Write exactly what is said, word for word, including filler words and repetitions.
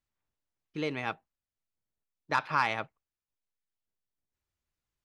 พี่เล่นไหมครับดับทายครับ